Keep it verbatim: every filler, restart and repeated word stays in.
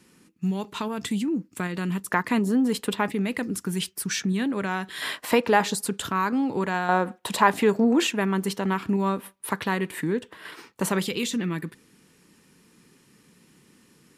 more power to you, weil dann hat es gar keinen Sinn, sich total viel Make-up ins Gesicht zu schmieren oder Fake Lashes zu tragen oder total viel Rouge, wenn man sich danach nur verkleidet fühlt. Das habe ich ja eh schon immer ge-